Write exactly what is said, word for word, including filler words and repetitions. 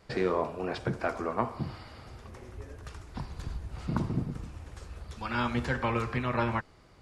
Ha sido un espectáculo, ¿no? Buenas, mister Pablo del Pino, Radio Mar